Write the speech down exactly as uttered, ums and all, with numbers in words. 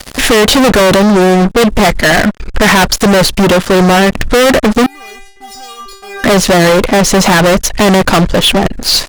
Refer to the golden winged woodpecker, perhaps the most beautifully marked bird of the north, as varied as his habits and accomplishments.